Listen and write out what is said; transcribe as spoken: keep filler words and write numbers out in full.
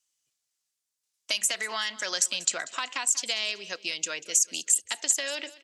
Thanks, everyone, for listening to our podcast today. We hope you enjoyed this week's episode.